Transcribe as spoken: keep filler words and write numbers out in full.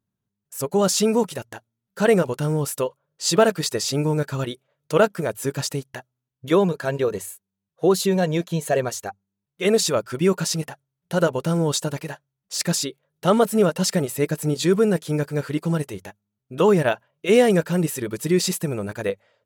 そこは信号機だった。彼がボタンを押すと、しばらくして信号が変わり、トラックが通過していった。業務完了です。報酬が入金されました。N 氏は首をかしげた。ただボタンを押しただけだ。しかし、端末には確かに生活に十分な金額が振り込まれていた。どうやら エーアイ が管理する物流システムの中で、